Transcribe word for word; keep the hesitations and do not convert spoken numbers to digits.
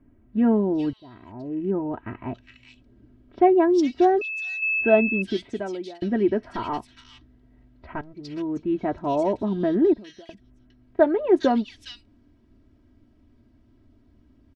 又窄又矮。山羊一钻，钻进去吃到了园子里的草。长颈鹿低下头往门里头钻，怎么也钻